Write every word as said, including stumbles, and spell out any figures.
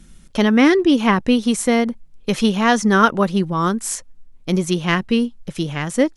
"Can a man be happy," he said, "if he has not what he wants? And is he happy if he has it?"